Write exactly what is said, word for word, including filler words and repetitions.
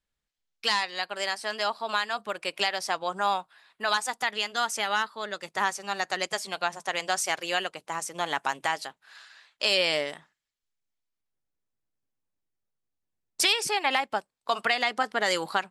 Claro, la coordinación de ojo-mano, porque claro, o sea, vos no, no vas a estar viendo hacia abajo lo que estás haciendo en la tableta, sino que vas a estar viendo hacia arriba lo que estás haciendo en la pantalla. Eh, sí, sí, en el iPad. Compré el iPad para dibujar.